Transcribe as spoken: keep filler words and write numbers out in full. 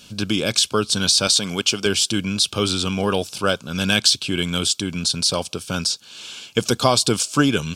to be experts in assessing which of their students poses a mortal threat and then executing those students in self-defense. If the cost of freedom